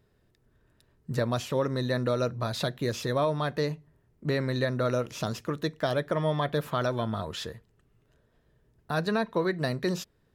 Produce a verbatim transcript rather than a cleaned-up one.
જેમાં સોળ million dollar ભાષાકીય સેવાઓ માટે, બે મિલિયન ડોલર સાંસ્કૃતિક કાર્યક્રમો માટે ફાળવવામાં આવશે. આજના કોવિડ નાઇન્ટીન